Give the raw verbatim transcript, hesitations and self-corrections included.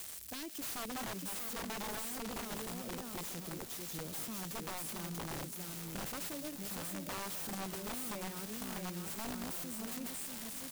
Belki sorun bir hissetmeliler bir yaşamak istiyor. Sadece gözlemler, nefes alırken, göğsünü veya karnınızı nasıl